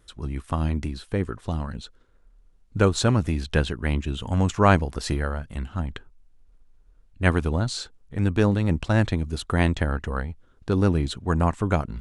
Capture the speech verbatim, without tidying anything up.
will you find these favorite flowers, though some of these desert ranges almost rival the Sierra in height. Nevertheless, in the building and planting of this grand territory, the lilies were not forgotten.